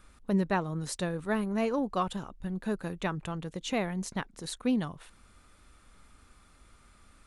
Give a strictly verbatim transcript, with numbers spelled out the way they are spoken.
When the bell on the stove rang, they all got up and Coco jumped onto the chair and snapped the screen off.